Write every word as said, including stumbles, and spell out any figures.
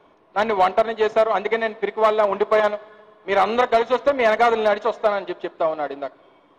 నన్ను ఒంటరిని చేశారు, అందుకే నేను పిరికి వాళ్ళ ఉండిపోయాను, మీరు అందరూ కలిసి వస్తే మీ వెనకాల నడిచి వస్తానని చెప్పి చెప్తా ఉన్నాడు ఇందాక.